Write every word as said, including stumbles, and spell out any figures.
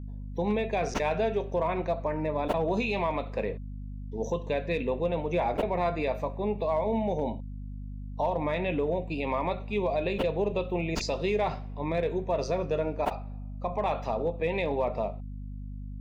तुम में का ज्यादा जो कुरान का पढ़ने वाला वही इमामत करे। वो खुद कहते लोगों ने मुझे आगे बढ़ा दिया, फकुन्त अउम्मुहुम, और मैंने लोगों की इमामत की। व अलैया बुर्दतुन लिसगीरा, और मेरे ऊपर जर्द रंग का कपड़ा था वो पहने हुआ था।